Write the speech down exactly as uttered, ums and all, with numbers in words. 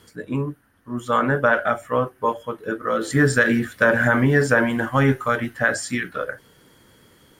این روزانه بر افراد با خودابرازی ضعیف در همه زمینه‌های کاری تأثیر دارد.